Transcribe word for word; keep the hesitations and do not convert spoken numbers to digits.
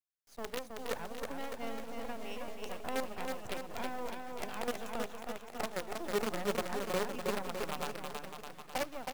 So this dude, I was looking at him, and I mean, and he's like, oh, I'm going to take him out. And I was just like, okay, this is really random, but I literally didn't want to get my body. Oh, yeah.